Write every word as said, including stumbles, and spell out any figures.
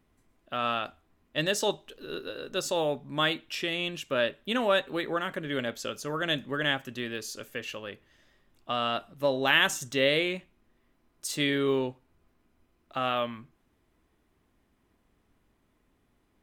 Uh, and this will uh, this will might change, but you know what? Wait, we're not going to do an episode, so we're gonna we're gonna have to do this officially. Uh, the last day to um